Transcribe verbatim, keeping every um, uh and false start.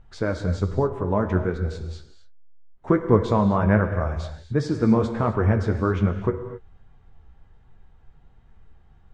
Access and support for larger businesses. QuickBooks Online Enterprise. This is the most comprehensive version of QuickBooks.